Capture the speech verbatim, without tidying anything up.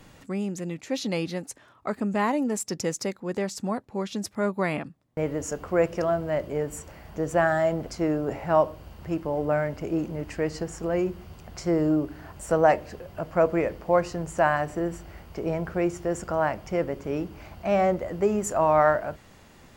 Reams and Nutrition Agents are combating this statistic with their Smart Portions program. It is a curriculum that is designed to help people learn to eat nutritiously, to select appropriate portion sizes, to increase physical activity, and these are